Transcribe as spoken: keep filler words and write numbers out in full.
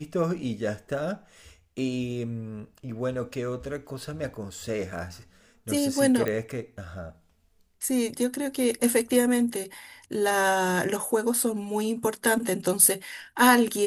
Listo, y ya está. Y, mm, y bueno, ¿qué otra cosa me aconsejas? No Sí, sé si bueno, crees que... Ajá. sí, yo creo que efectivamente la- los juegos son muy importantes. Entonces, alguien